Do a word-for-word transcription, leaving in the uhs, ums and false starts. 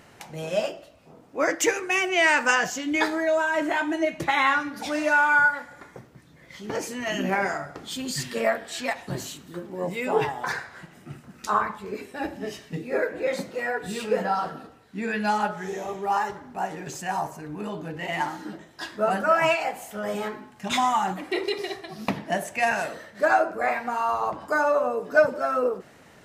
Big? We're too many of us, and you realize how many pounds we are? She's, Listen to her. She's scared shitless will you, fall. Aren't you? You're just scared you shitless. And Audrey, you and Audrey are ride by yourself, and we'll go down. Well, but, go ahead, Slim. Come on. Let's go. Go, Grandma. Go, go, go.